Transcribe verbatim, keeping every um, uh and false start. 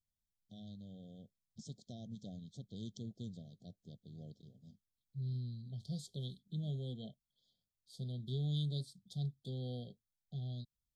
あの、セクターみたいにちょっと影響を受けるんじゃないかってやっぱ言われてるよね。うん、まあ確かに今思えば、その病院がちゃんと、あ